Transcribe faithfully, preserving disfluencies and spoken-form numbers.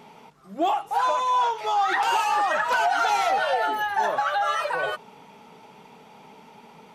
What? Oh my God!